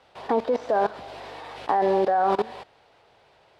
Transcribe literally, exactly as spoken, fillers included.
Thank you, sir. And um,